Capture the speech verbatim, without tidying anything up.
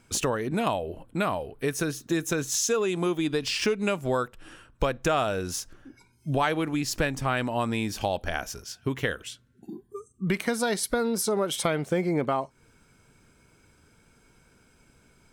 story. No, no, it's a it's a silly movie that shouldn't have worked, but does. Why would we spend time on these hall passes? Who cares? Because I spend so much time thinking about